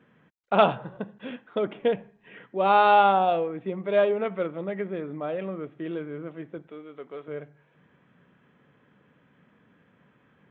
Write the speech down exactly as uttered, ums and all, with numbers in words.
Ah, okey. Guau, siempre hay una persona que se desmaya en los desfiles, y ese fuiste tú, te tocó ser.